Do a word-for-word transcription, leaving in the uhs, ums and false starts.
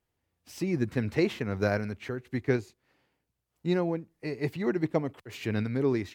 see the temptation of that in the church because, you know, when if you were to become a Christian in the Middle East,